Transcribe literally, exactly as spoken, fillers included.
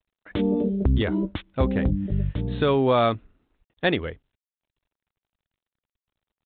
Yeah. Okay. So uh, anyway,